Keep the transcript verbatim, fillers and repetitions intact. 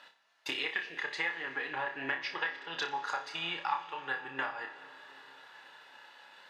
Die ethischen Kriterien beinhalten Menschenrechte, Demokratie, Achtung der Minderheiten.